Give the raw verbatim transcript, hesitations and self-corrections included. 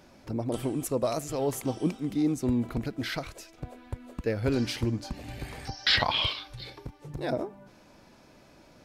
Dann machen wir von unserer Basis aus nach unten gehen, so einen kompletten Schacht. Der Höllenschlund. Schacht. Ja.